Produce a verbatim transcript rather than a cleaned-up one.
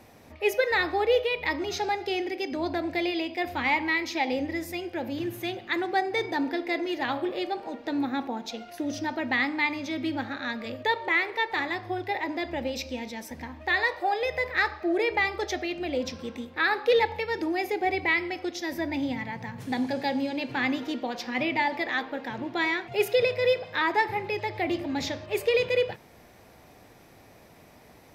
इस पर नागौरी गेट अग्निशमन केंद्र के दो दमकलें लेकर फायरमैन शैलेंद्र सिंह, प्रवीण सिंह, अनुबंधित दमकल कर्मी राहुल एवं उत्तम वहां पहुंचे। सूचना पर बैंक मैनेजर भी वहां आ गए। तब बैंक का ताला खोलकर अंदर प्रवेश किया जा सका। ताला खोलने तक आग पूरे बैंक को चपेट में ले चुकी थी। आग की लपटें व धुएं से भरे बैंक में कुछ नजर नहीं आ रहा था। दमकल कर्मियों ने पानी की बौछारें डालकर आग पर काबू पाया। इसके लिए करीब आधा घंटे तक कड़ी मशक्कत इसके लिए करीब